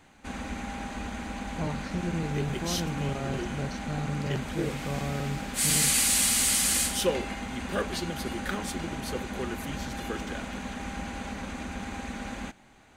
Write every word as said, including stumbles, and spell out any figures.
So, he purposed in himself, he counseled with himself according to Ephesians, the first chapter.